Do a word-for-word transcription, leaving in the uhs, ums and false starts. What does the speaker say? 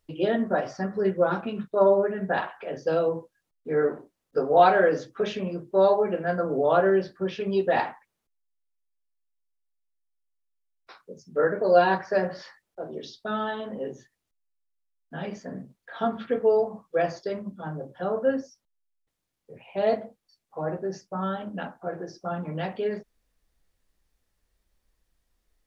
Begin by simply rocking forward and back as though you're, the water is pushing you forward and then the water is pushing you back. This vertical axis of your spine is nice and comfortable, resting on the pelvis. Your head is part of the spine, not part of the spine, your neck is.